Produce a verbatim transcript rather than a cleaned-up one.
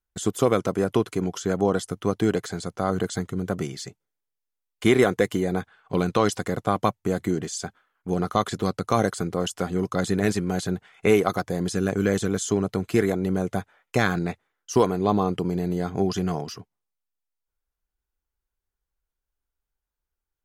julkaissut soveltavia tutkimuksia vuodesta tuhatyhdeksänsataayhdeksänkymmentäviisi. Kirjan tekijänä olen toista kertaa pappia kyydissä. Vuonna kaksituhattakahdeksantoista julkaisin ensimmäisen ei-akateemiselle yleisölle suunnatun kirjan nimeltä Käänne, Suomen lamaantuminen ja uusi nousu.